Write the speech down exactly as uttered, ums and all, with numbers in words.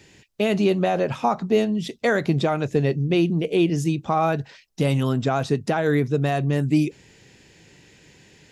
Andy and Matt at Hawk Binge, Eric and Jonathan at Maiden A to Z Pod, Daniel and Josh at Diary of the Madmen, the